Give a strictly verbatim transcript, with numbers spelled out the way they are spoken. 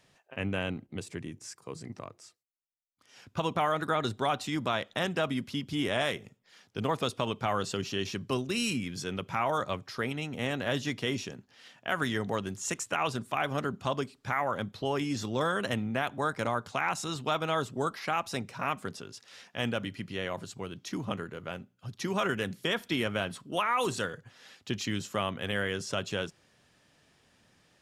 And then Mister Dietz, closing thoughts. Public Power Underground is brought to you by N W P P A. The Northwest Public Power Association believes in the power of training and education. Every year, more than six thousand five hundred public power employees learn and network at our classes, webinars, workshops, and conferences. N W P P A offers more than two hundred event, two hundred fifty events, wowzer, to choose from in areas such as